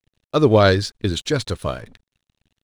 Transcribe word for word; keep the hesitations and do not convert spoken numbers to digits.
Otherwise, it is justified.